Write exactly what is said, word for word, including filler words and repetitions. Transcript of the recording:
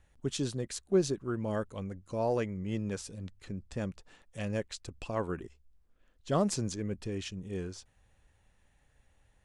which is an exquisite remark on the galling meanness and contempt annexed to poverty. Johnson's imitation is,